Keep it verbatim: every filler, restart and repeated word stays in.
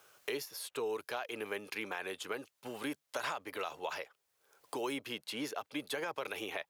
اس store کا inventory management پوری طرح بگڑا ہوا ہے۔ کوئی بھی چیز اپنی جگہ پر نہیں ہے۔